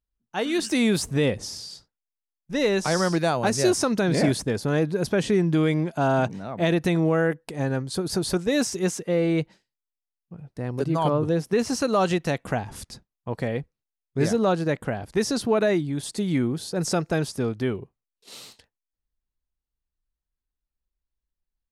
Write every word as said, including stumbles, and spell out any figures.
I used to use this. This. I remember that one. I still yeah. sometimes yeah. use this when I, especially in doing uh, no. editing work, and um, so so so this is a. Damn, what the do you knob. call this? This is a Logitech Craft. Okay, this yeah. is a Logitech Craft. This is what I used to use and sometimes still do.